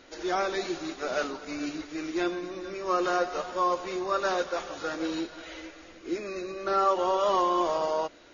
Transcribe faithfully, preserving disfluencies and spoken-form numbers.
عليه فألقيه في اليم ولا تخافي ولا تحزني إنا رأى